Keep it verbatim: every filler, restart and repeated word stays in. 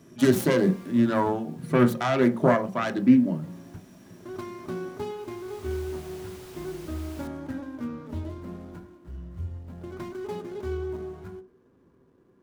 just said it, you know, first, are they qualified to be one?